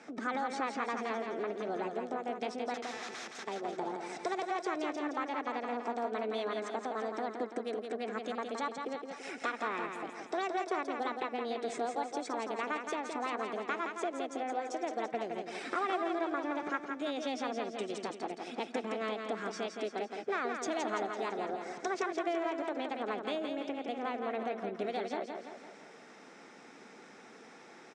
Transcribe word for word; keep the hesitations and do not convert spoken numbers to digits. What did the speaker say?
ভালোবাসা সারা মানে কি বলবো একদম তোমাদের দেশের তাই বলতে পারো। তোমরা দেখতে পাচ্ছ আমি এখন বাজারে বাজারে কত মানে মেয়ে মানুষ কত মানুষ তোমার টুকটুকি মুকটুকি হাতি মাতি সব কিছু কার কার আসছে। তোমরা দেখছো আমি গোলাপটাকে নিয়ে একটু শো করছি, সবাইকে দেখাচ্ছি আর সবাই আমার দিকে তাকাচ্ছে, মেয়ে ছেলেরা বলছে যে গোলাপটা দেখবে। আমার এই বন্ধুরা মাঝে মাঝে ফাঁক দিয়ে এসে এসে একটু ডিস্টার্ব করে, একটু ভাঙা একটু হাসে একটু করে, না ছেলে ভালো কি আর বলবো। তোমার সামনে থেকে দুটো মেয়েটাকে ভাই এই মেয়েটাকে দেখে ভাই মনে হয় ঘুমটি বেজে আসে।